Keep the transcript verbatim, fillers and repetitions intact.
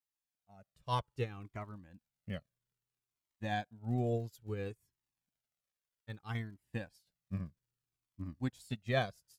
uh, top-down government yeah. that rules with an iron fist, mm-hmm. Mm-hmm. which suggests